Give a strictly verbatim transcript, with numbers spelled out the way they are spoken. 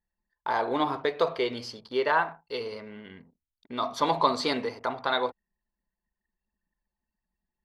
algunos aspectos que ni siquiera em, no, somos conscientes, estamos tan acostumbrados